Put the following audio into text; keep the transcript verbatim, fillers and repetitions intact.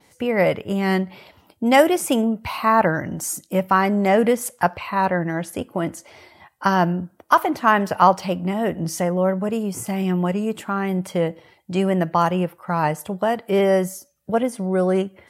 spirit and noticing patterns. If I notice a pattern or a sequence, um, oftentimes I'll take note and say, Lord, what are you saying? What are you trying to do in the body of Christ? What is, what is really